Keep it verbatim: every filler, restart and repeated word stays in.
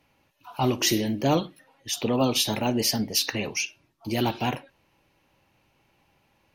A l'occidental es troba el Serrat de Santes Creus, ja a la part